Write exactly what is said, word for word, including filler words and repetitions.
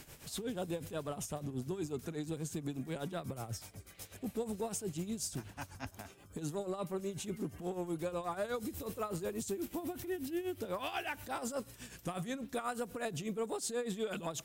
O senhor já deve ter abraçado uns dois ou três ou recebido um punhado de abraço. O povo gosta disso. Eles vão lá para mentir pro povo, ah, eu que estou trazendo isso aí, o povo acredita. Olha a casa, tá vindo casa, predinho para vocês, viu? É nós